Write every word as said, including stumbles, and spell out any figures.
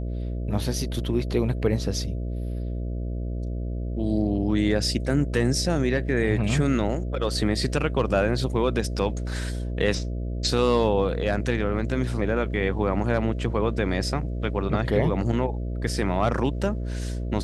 No sé si tú tuviste una experiencia así. Uy, así tan tensa, mira que de Ujú. hecho no, pero sí me hiciste recordar en esos juegos de stop. es- Eso, eh, anteriormente en mi familia lo que jugamos era muchos juegos de mesa. Recuerdo una vez Ok. que jugamos uno que se llamaba Ruta. No